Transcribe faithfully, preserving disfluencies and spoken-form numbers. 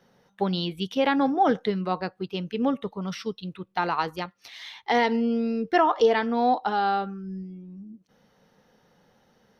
giapponesi che erano molto in voga a quei tempi, molto conosciuti in tutta l'Asia. Ehm, però erano, uhm